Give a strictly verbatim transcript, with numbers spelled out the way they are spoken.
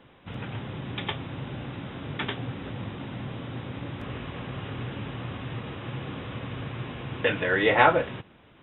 And there you have it.